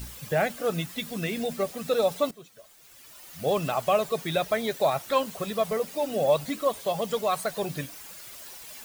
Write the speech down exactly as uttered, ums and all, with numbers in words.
Bank रो नीति को नहीं मु प्रकृत रे असंतुष्ट। मो नाबालक पिला एक अकाउंट खोलिबा बेलको मु अधिक सहयोग आशा करूथिली।